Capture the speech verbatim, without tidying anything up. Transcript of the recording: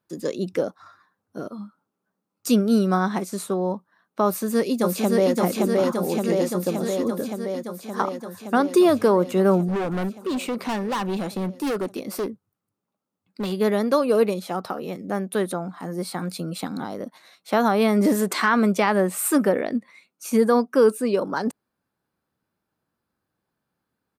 着一个呃敬意吗？还是说保持着一种谦卑的态度？一种谦卑的，一种谦卑的，一种谦卑的，一种谦卑的。好，然后第二个，我觉得我们必须看蜡笔小新的第二个点是，每个人都有一点小讨厌，但最终还是相亲相爱的。小讨厌就是他们家的四个人，其实都各自有蛮